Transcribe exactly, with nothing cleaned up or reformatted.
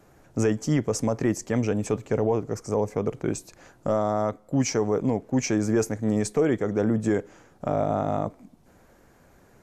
зайти и посмотреть, с кем же они все-таки работают, как сказал Федор. То есть э, куча, ну, куча известных мне историй, когда люди э,